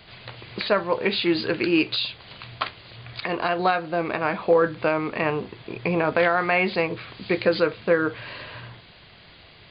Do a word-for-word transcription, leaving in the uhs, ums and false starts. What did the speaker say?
several issues of each. And I love them and I hoard them, and you know, they are amazing because of their